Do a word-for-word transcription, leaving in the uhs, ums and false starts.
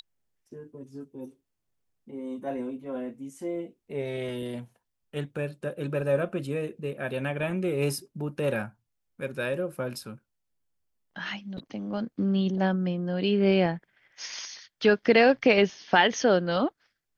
Súper, súper. Eh, dale, hoy yo. A ver, dice, eh, el, per- el verdadero apellido de, de Ariana Grande es Butera. ¿Verdadero o falso? Ay, no tengo ni la menor idea. Yo creo que es falso, ¿no?